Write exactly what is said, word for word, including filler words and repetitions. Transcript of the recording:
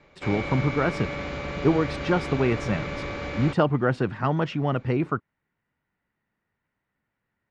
tool from Progressive. It works just the way it sounds. You tell Progressive how much you want to pay for